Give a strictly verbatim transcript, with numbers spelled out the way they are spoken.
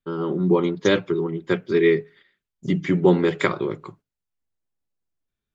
un buon interprete, un interprete di più buon mercato, ecco.